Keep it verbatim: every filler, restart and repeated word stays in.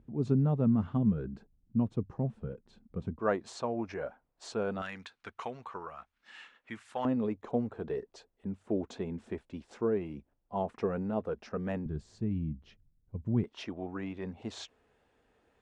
It was another Muhammad, not a prophet, but a great soldier, surnamed the Conqueror, who finally conquered it in fourteen fifty-three after another tremendous siege, of which you will read in history.